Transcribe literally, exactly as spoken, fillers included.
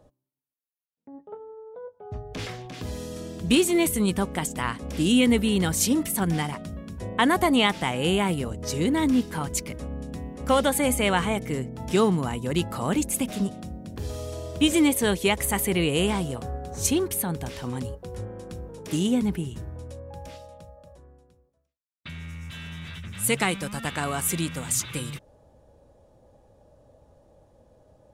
ビジネスに特化した ディーエヌビー のシンプソンなら、あなたに合った エーアイ を柔軟に構築。コード生成は早く、業務はより効率的に。ビジネスを飛躍させる エーアイ をシンプソンとともに。 ディーエヌビー。世界と戦うアスリートは知っている。